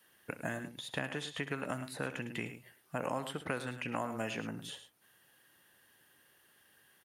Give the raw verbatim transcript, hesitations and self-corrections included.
and statistical uncertainty are also present in all measurements.